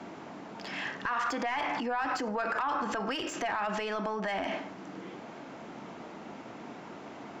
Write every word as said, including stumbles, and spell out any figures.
After that, you are to work out with the weights that are available there.